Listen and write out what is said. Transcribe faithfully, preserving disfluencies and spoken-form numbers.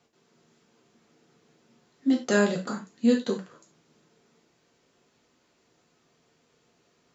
металлика ютуб